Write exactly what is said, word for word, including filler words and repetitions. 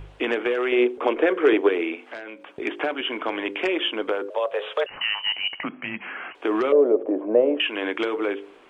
in a very contemporary way and establishing communication about what could be the role of this nation in a globalized